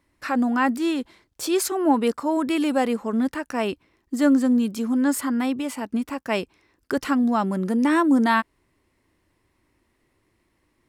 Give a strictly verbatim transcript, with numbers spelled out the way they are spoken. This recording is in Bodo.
रोखा नङा दि थि समाव बेखौ डेलिभारि हरनो थाखाय जों जोंनि दिहुन्नो सान्नाय बेसादनि थाखाय गोथां मुवा मोनगोन ना मोना।